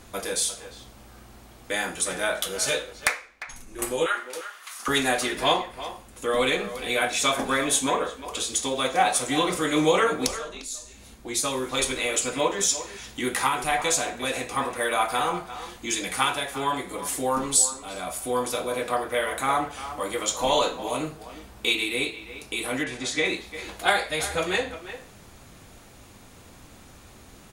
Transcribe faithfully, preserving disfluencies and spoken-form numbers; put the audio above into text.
Like this. Bam, just like that. That's it. New motor. Bring that to your pump. Throw it in, and you got yourself a brand new motor. Just installed like that. So if you're looking for a new motor, we sell these. We sell replacement A O Smith motors. You can contact us at wet head pump repair dot com using the contact form. You can go to forums at uh, forums dot wet head pump repair dot com or give us a call at one eight eight eight, eight hundred, fifty-six eighty. All right, thanks for coming in.